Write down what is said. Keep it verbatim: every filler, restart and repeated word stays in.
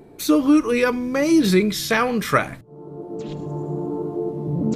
absolutely amazing soundtrack.